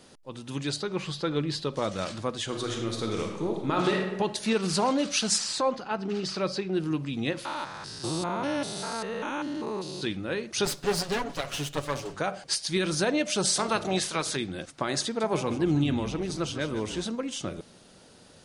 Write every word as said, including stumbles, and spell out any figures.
Od dwudziestego szóstego listopada dwa tysiące osiemnastego roku mamy potwierdzony przez Sąd Administracyjny w Lublinie przez prezydenta Krzysztofa Żuka stwierdzenie przez Sąd Administracyjny w państwie praworządnym nie może mieć znaczenia wyłącznie symbolicznego.